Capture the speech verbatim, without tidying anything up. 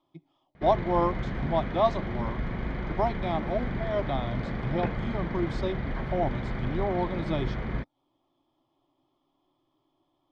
what works and what doesn't work, to break down old paradigms and help you improve safety performance in your organization.